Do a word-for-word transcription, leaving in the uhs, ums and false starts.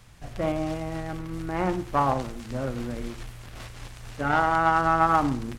Sam and follow the race. Some